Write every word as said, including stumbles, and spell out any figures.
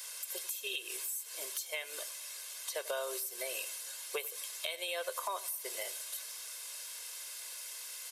the T's in Tim Tebow's name with any other consonant?